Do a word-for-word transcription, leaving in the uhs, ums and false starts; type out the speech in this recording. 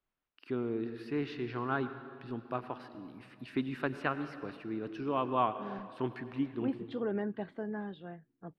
Que tu sais, ces gens-là, ils, ils ont pas forcément. Il, il fait du fan service, quoi. Si tu veux, il va toujours avoir mmh. son public. Donc... Oui, c'est toujours le même personnage, ouais. Un